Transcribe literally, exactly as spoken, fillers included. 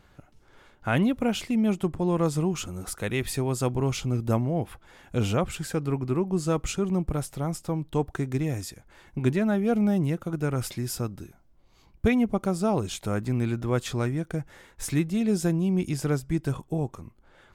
Они прошли между полуразрушенных, скорее всего заброшенных домов, сжавшихся друг к другу за обширным пространством топкой грязи, где, наверное, некогда росли сады. Пенни показалось, что один или два человека следили за ними из разбитых окон.